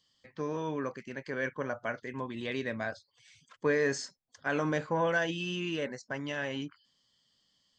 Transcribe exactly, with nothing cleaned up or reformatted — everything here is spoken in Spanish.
todo lo que tiene que ver con la parte inmobiliaria y demás. Pues a lo mejor ahí en España hay